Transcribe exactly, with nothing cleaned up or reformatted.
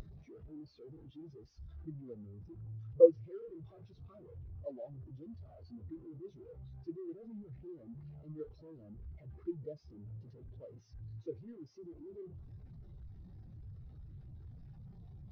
Journey serving Jesus could be amazing. Both Herod and Pontius Pilate, along with the Gentiles and the people of Israel, to do whatever your hand and your plan had predestined to take place. So here we see that even